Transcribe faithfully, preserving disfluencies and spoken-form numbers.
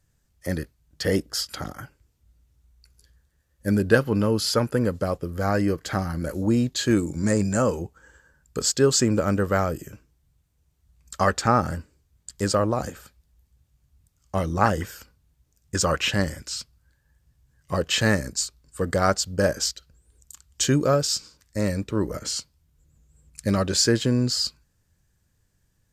And it takes time. And the devil knows something about the value of time that we too may know, but still seem to undervalue. Our time is our life. Our life is our chance. Our chance for God's best to us and through us. And our decisions